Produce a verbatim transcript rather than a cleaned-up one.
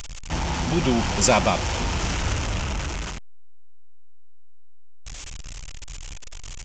budú zabawki.